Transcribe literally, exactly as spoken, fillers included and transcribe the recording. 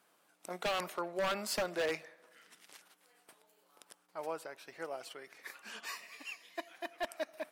I'm gone for one Sunday. I was actually here last week.